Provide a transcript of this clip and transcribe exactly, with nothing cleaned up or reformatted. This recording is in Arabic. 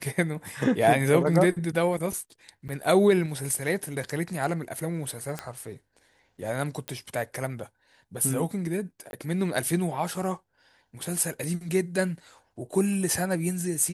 كانوا يعني ذا ووكينج الدرجة. ديد دوت اصل من اول المسلسلات اللي دخلتني عالم الافلام والمسلسلات حرفيا. يعني انا ما كنتش بتاع الكلام ده، بس ذا مم. ووكينج ديد منه من ألفين وعشرة، مسلسل قديم جدا، وكل سنه بينزل